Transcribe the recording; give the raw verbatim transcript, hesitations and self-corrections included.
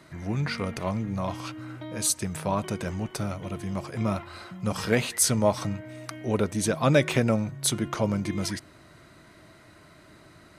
Wunsch oder Drang nach, es dem Vater, der Mutter oder wem auch immer noch recht zu machen oder diese Anerkennung zu bekommen, die man sich